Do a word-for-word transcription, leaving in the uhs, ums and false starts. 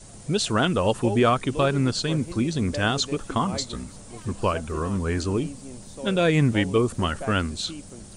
Miss Randolph will be occupied in the same pleasing task with Coniston, replied Durham lazily, and I envy both my friends.